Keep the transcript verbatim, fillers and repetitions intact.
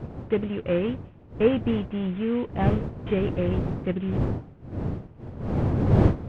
W A A B D U L J A W